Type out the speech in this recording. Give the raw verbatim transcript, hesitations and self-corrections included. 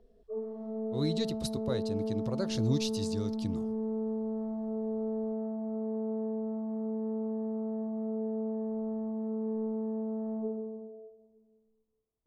Вы идете, поступаете на кинопродакшн и учитесь делать кино.